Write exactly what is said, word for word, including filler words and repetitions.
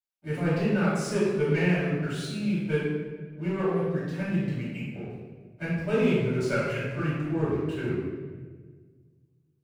If I did not sit, the man would perceive that we were only pretending to be equal, and playing the deception pretty poorly, too.